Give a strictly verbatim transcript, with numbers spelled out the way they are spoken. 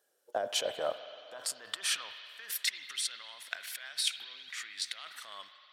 at checkout. That's an additional fifteen percent off at fast growing trees dot com